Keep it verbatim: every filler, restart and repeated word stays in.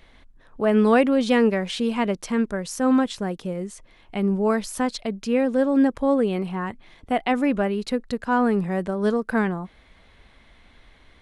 When Lloyd was younger, she had a temper so much like his, and wore such a dear little Napoleon hat that everybody took to calling her the Little Colonel.